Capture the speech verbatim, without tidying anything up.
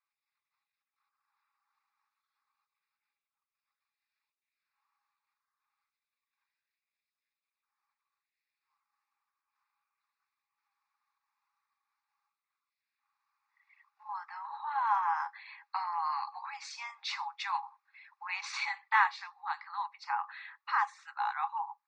我的话，呃，我会先求救，我会先大声呼喊，可能我比较怕死吧，然后